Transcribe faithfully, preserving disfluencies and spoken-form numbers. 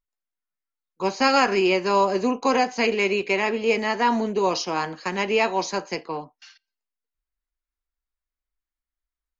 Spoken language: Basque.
Gozagarri edo edulkoratzailerik erabiliena da mundu osoan, janaria gozatzeko.